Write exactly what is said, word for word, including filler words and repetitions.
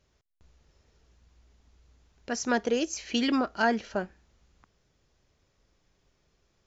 посмотреть фильм альфа